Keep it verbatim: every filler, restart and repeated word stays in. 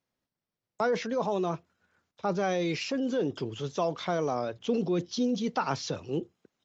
八月十六号呢，他在深圳主持召开了中国经济大省